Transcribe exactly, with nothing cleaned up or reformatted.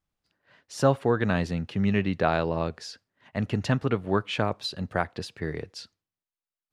self-organizing community dialogues, and contemplative workshops and practice periods.